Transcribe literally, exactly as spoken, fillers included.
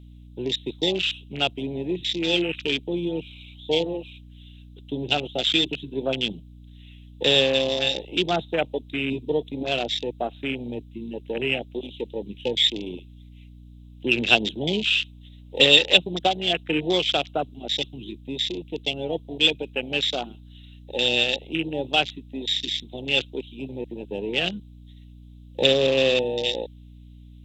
δυστυχώς να πλημμυρίσει όλος ο υπόγειος χώρος του μηχανοστασίου του Συντριβανίου. Ε, είμαστε από την πρώτη μέρα σε επαφή με την εταιρεία που είχε προμηθεύσει τους μηχανισμούς. Ε, έχουμε κάνει ακριβώς αυτά που μας έχουν ζητήσει και το νερό που βλέπετε μέσα ε, είναι βάση της συμφωνίας που έχει γίνει με την εταιρεία. Ε,